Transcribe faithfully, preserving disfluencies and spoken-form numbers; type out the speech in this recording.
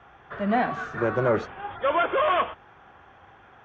The nurse. The, the nurse. ¿Qué pasó?